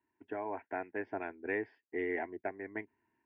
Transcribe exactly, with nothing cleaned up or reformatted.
escuchado bastante de San Andrés. Eh, a mí también me